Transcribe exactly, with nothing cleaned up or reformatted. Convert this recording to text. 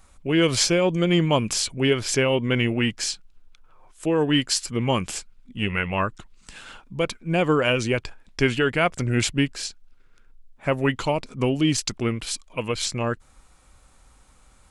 We have sailed many months, we have sailed many weeks. Four weeks to the month, you may mark. But never as yet, 'tis your captain who speaks, have we caught the least glimpse of a snark.